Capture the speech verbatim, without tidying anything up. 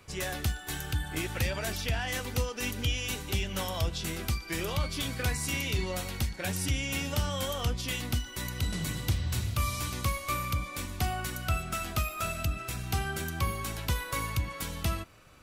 И превращая в годы дни и ночи. Ты очень красива, красива очень.